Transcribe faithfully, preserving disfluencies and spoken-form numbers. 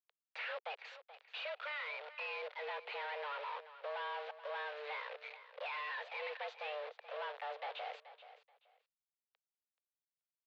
Topics, true crime and the paranormal. Love, love them. Yeah, and Christine, love those bitches.